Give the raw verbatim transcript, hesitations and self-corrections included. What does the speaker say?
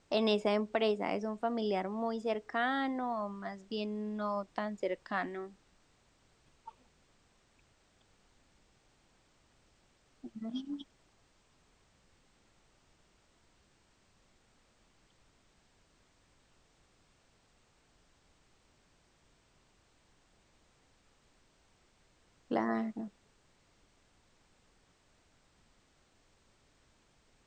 en esa empresa? ¿Es un familiar muy cercano o más bien no tan cercano? Ujú. Claro.